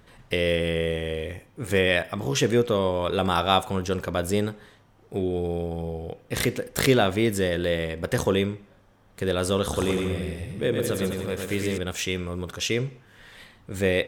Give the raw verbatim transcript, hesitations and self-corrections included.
והבחור שהביא אותו למערב, כמו ג'ון קבט-זין, הוא התחיל להביא את זה לבתי חולים, כדי לעזור לחולים במצבים פיזיים ונפשיים מאוד מאוד קשים.